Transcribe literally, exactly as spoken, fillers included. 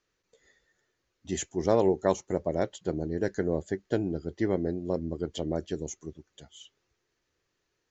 Disposar de locals preparats de manera que no afecten negativament l'emmagatzematge dels productes.